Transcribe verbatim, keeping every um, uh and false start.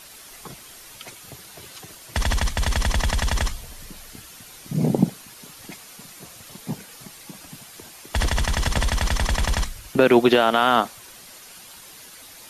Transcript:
बे रुक जाना।